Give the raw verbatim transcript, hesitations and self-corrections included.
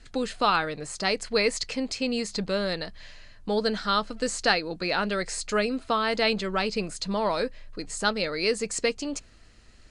Bushfire in the state's west continues to burn. More than half of the state will be under extreme fire danger ratings tomorrow, with some areas expecting to